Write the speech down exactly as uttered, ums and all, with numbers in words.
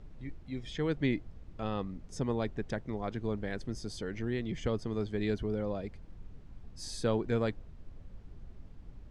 You, you've shared with me um, some of like the technological advancements to surgery, and you showed some of those videos where they're like, so they're like